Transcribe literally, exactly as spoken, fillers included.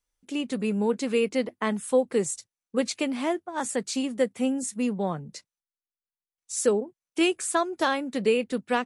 to be motivated and focused, which can help us achieve the things we want. So, take some time today to practice